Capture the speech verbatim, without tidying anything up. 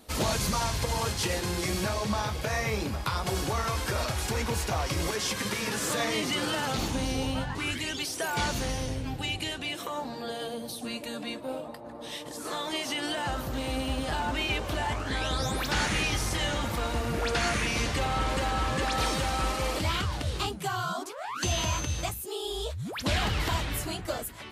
What's my fortune? You know my fame. I'm a World Cup twinkle star. You wish you could be the same. Would you love me? We could be starving. We could be homeless. We could be broke. As long as you love me, I'll be a platinum. I'll be a silver. I'll be a gold, gold, gold, gold. Black and gold, yeah, that's me. World Cup twinkles.